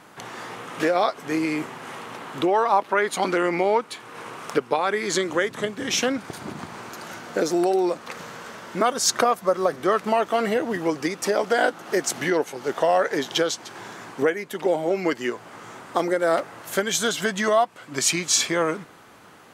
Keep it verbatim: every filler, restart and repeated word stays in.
The, uh, the door operates on the remote. The body is in great condition. There's a little, not a scuff, but like dirt mark on here. We will detail that. It's beautiful. The car is just ready to go home with you. I'm gonna finish this video up. The seats here